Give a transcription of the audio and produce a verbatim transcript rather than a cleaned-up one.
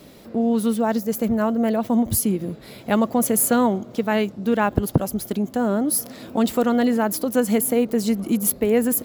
os usuários desse terminal da melhor forma possível. É uma concessão que vai durar pelos próximos trinta anos, onde foram analisadas todas as receitas de, e despesas